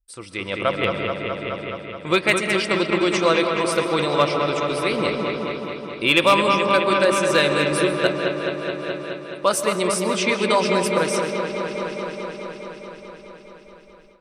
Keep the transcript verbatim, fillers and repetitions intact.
Обсуждение проблем. Вы хотите, чтобы другой человек просто понял вашу точку зрения? Или вам нужен какой-то осязаемый результат? В последнем случае вы должны спросить: